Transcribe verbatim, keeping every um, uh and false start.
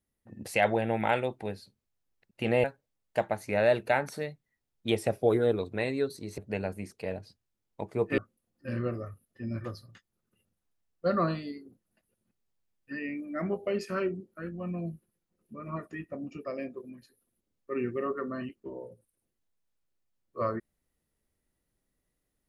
sea bueno o malo, pues tiene capacidad de alcance y ese apoyo de los medios y ese- de las disqueras. ¿O qué Es, opinas? es verdad, tienes razón. Bueno, y en ambos países hay, hay buenos, buenos artistas, mucho talento, como dices. Pero yo creo que México todavía